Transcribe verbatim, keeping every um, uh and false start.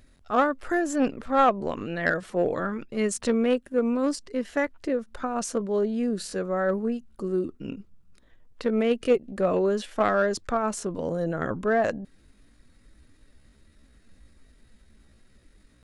Our present problem, therefore, is to make the most effective possible use of our wheat gluten, to make it go as far as possible in our bread.